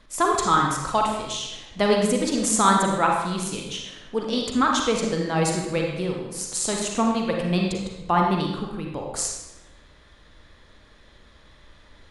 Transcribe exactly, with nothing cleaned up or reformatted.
Sometimes codfish, though exhibiting signs of rough usage, will eat much better than those with red gills, so strongly recommended by many cookery books.